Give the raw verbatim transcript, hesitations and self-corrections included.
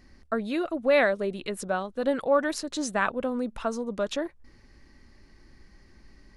Are you aware, Lady Isabel, that an order such as that would only puzzle the butcher?